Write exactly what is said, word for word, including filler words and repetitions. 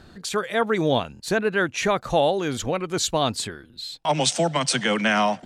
For everyone. Senator Chuck Hall is one of the sponsors. Almost four months ago now,